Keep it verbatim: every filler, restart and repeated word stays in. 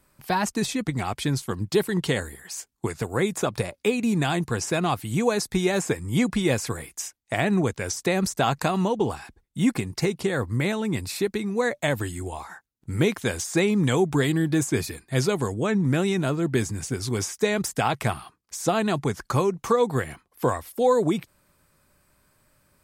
Fastest shipping options from different carriers, with rates up to eighty-nine percent off U S P S and U P S rates. And with the Stamps dot com mobile app, you can take care of mailing and shipping wherever you are. Make the same no-brainer decision as over one million other businesses with Stamps dot com. Sign up with code PROGRAM for a four-week